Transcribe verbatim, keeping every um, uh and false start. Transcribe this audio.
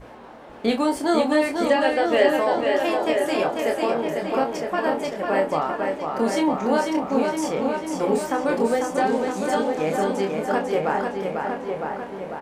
이곳은 오늘 기자간담회에서 케이티엑스 역세권, 국학체육단지 개발과 도심 융합특구 유치, 농수산물 도매시장 이전 예정지 복합개발